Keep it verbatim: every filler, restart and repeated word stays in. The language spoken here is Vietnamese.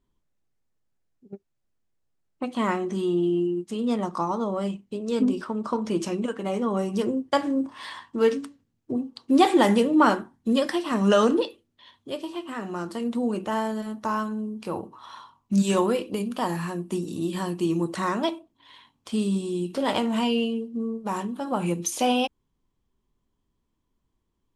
Khách hàng thì dĩ nhiên là có rồi, dĩ nhiên thì không không thể tránh được cái đấy rồi, những tất với nhất là những mà những khách hàng lớn ấy, những cái khách hàng mà doanh thu người ta tăng kiểu nhiều ấy, đến cả hàng tỷ hàng tỷ một tháng ấy, thì tức là em hay bán các bảo hiểm xe.